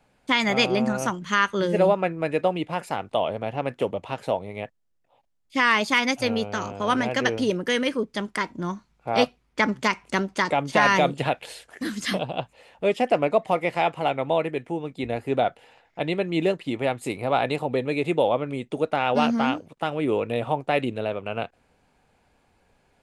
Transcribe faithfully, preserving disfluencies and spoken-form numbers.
ใช่ณอ่เดชน์เล่นทั้งสอา งภาคเลยแสดงว่ามันมันจะต้องมีภาคสามต่อใช่ไหมถ้ามันจบแบบภาคสองอย่างเงี้ยใช่ใช่น่าอ่าจะมีต่อเพราะว่ามันน่าดูก็แบบผีมันก็ยังไม่ถูกจำกัดเนาะเอ๊ะครับจำกัดกำจัดใช่ กำจัดกำจัด กำจัด เออใช่แต่มันก็พอดคล้ายๆ paranormal ที่เป็นพูดเมื่อกี้นะคือแบบอันนี้มันมีเรื่องผีพยายามสิงใช่ป่ะอันนี้ของเบนเมื่อกี้ที่บอกว่ามันมีตุ๊กตาว่าอือฮึ ตั้งตั้งไว้อยู่ในห้องใต้ดินอะไรแบบนั้นอะ